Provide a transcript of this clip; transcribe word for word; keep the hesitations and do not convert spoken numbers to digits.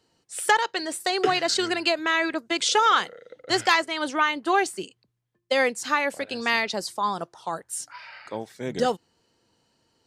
set up in the same way that she was going to get married with Big Sean. This guy's name was Ryan Dorsey. Their entire freaking marriage has fallen apart. Go figure. Div-